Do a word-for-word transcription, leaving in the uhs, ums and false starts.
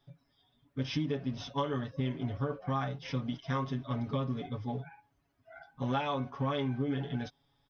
But she that dishonoureth him in her pride shall be counted ungodly of old. A loud crying woman in a